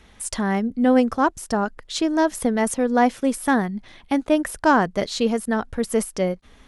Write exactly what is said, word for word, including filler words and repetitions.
This time, knowing Klopstock, she loves him as her lively son, and thanks God that she has not persisted.